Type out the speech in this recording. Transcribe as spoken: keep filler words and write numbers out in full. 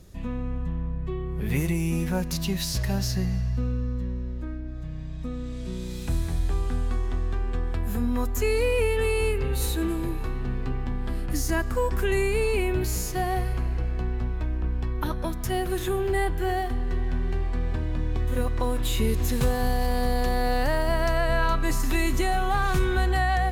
vyrývat ti vzkazy. V motýlím snu zakuklím se a otevřu nebe pro oči tvé, abys viděla mne.